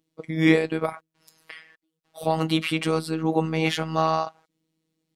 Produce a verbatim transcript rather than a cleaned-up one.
约，对吧？皇帝批折子如果没什么